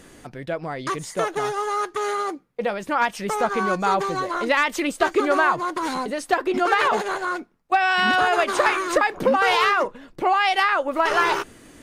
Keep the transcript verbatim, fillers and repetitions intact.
Bamboo, don't worry, you can stop now. No, it's not actually stuck in your mouth, is it? Is it actually stuck in your mouth? Is it stuck in your mouth? Wait, wait, wait, wait, try, try and ply it out. Ply it out with like that.